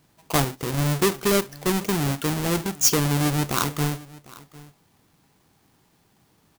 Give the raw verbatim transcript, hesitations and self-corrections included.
contiene un booklet contenuto nella edizione limitata.